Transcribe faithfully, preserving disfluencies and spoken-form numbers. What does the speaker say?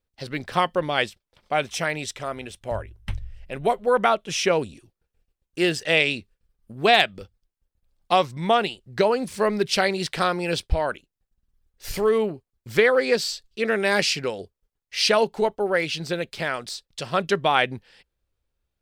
has been compromised by the Chinese Communist Party. And what we're about to show you is a web of money going from the Chinese Communist Party through various international shell corporations and accounts to Hunter Biden.